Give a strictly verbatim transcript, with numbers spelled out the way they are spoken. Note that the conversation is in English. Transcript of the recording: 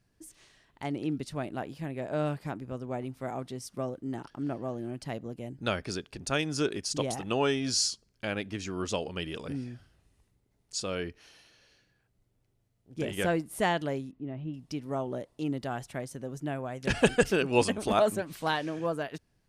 And in between, like, you kind of go, oh, I can't be bothered waiting for it. I'll just roll it. No, I'm not rolling on a table again. No, because it contains it, it stops yeah. the noise, and it gives you a result immediately. Mm. So, yeah, so sadly, you know, he did roll it in a dice tray, so there was no way that it wasn't it flat. It wasn't flat, and it was actually